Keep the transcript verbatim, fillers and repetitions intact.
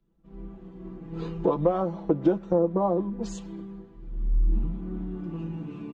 ومع حجتها مع النصر.